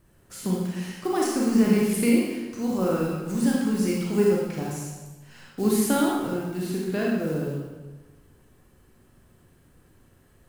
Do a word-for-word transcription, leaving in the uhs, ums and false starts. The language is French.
Comment est-ce que vous avez fait pour euh, vous imposer, trouver votre place au sein euh, de ce club euh,